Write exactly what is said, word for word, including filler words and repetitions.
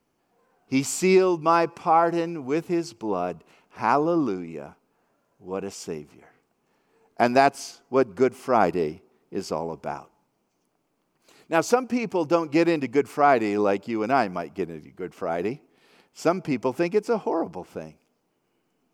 He sealed my pardon with His blood. Hallelujah. What a Savior. And that's what Good Friday is all about. Now, some people don't get into Good Friday like you and I might get into Good Friday. Some people think it's a horrible thing.